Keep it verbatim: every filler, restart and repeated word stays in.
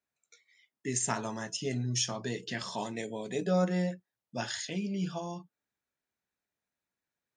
به سلامتی نوشابه که خانواده داره و خیلیها